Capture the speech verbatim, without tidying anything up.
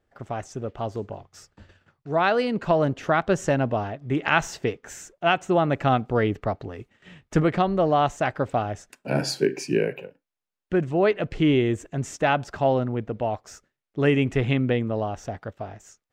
sacrifice to the puzzle box. Riley and Colin trap a Cenobite, the Asphyx. That's the one that can't breathe properly, to become the last sacrifice. Asphyx, yeah, okay. But Voight appears and stabs Colin with the box, leading to him being the last sacrifice.